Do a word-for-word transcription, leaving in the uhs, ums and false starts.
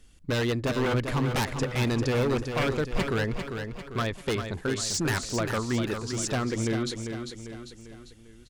Mary and Deborah would come back to Annandale with Arthur Pickering. My faith in her snapped like a reed at this astounding news.